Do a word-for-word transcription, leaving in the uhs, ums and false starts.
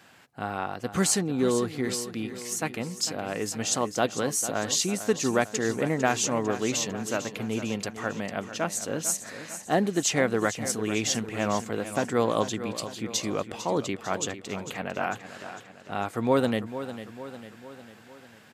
Uh, the person you'll hear speak second uh, is Michelle Douglas. Uh, she's the Director of International Relations at the Canadian Department of Justice and the chair of the Reconciliation Panel for the Federal L G B T Q two Apology Project in Canada. Uh, for more than a